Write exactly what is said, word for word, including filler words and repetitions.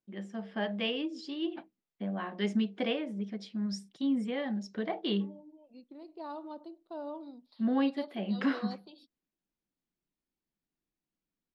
Eu sou fã desde, sei lá, dois mil e treze, que eu tinha uns quinze anos, por aí. Ai, que legal, mó tempão. Porque Muito assim, tempo. eu, eu assisti